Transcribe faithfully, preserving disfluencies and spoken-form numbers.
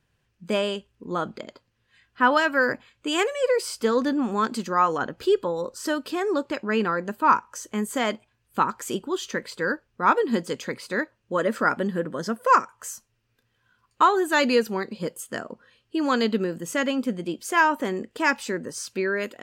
They loved it. However, the animators still didn't want to draw a lot of people, so Ken looked at Reynard the fox and said, fox equals trickster, Robin Hood's a trickster, what if Robin Hood was a fox? All his ideas weren't hits, though. He wanted to move the setting to the Deep South and capture the spirit